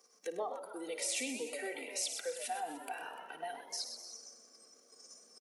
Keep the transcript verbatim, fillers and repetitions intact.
The monk, with an extremely courteous, profound bow, announced,